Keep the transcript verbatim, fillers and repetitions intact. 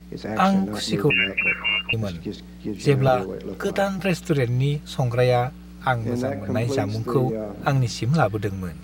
आं खुसिखौ मोन जेब्ला गोदान रेस्टुरेन्टनि संग्राया आं मोजां मोननाय जामुंखौ आंनिसिम लाबोदोंमोन